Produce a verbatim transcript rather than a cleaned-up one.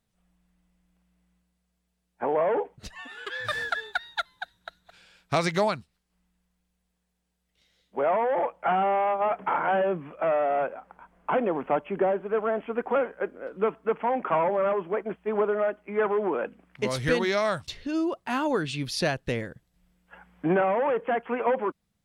Hello? How's it going? Well, uh, I've uh, I never thought you guys would ever answer the, que- uh, the the phone call, and I was waiting to see whether or not you ever would. Well, it's here been we are. Two hours you've sat there. No, it's actually over